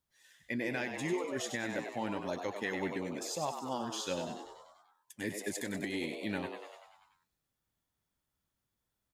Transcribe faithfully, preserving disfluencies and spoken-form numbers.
And and I do understand the point of like, okay, we're doing the soft launch, so it's it's going to be, you know,